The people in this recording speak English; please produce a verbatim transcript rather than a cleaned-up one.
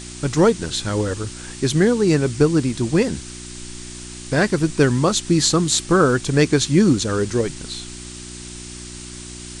Adroitness, however, is merely an ability to win. Back of it, there must be some spur to make us use our adroitness.